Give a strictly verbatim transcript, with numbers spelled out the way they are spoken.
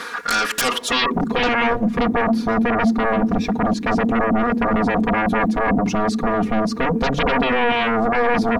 W czerwcu kolejny fragment tej łaskawej trasie kuryckiej zakierowanej, tym razem pomiędzy Całą Brzeńską a Śląską. Także będę wybrał